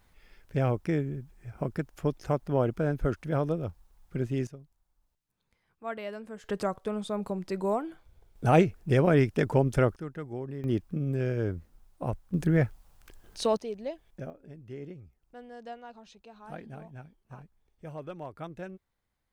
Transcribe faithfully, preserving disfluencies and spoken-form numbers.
For jeg har ikke har ikke fått tatt vare på den første vi hadde, da, for å si sånn. Var det den første traktoren som kom til gården? Nei, det var ikke. Det kom traktor til gården i nitten atten, tror jeg. Så tidlig? Ja, en D-ring. Men den er kanskje ikke her? Nei, nei, nei, nei. Jeg hadde maken til den.